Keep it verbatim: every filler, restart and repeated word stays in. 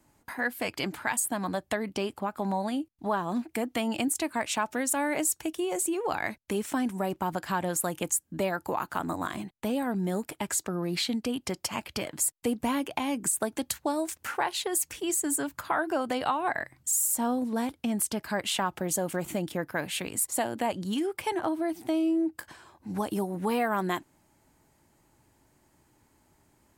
Perfect. Impress them on the third date guacamole? Well, good thing Instacart shoppers are as picky as you are. They find ripe avocados like it's their guac on the line. They are milk expiration date detectives. They bag eggs like the twelve precious pieces of cargo they are. So let Instacart shoppers overthink your groceries so that you can overthink what you'll wear on that